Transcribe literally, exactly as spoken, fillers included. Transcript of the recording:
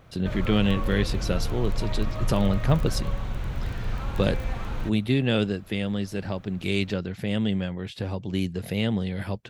And if you're doing it very successful, it's it's, it's all encompassing. But we do know that families that help engage other family members to help lead the family or help